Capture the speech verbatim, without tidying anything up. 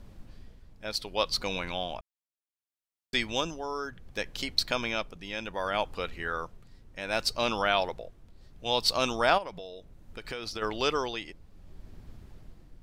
as to what's going on. See, one word that keeps coming up at the end of our output here, and that's unroutable. Well, it's unroutable because there literally